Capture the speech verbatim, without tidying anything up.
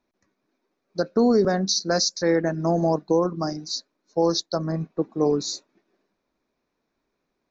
The two events, less trade and no more gold mines, forced the mint to close.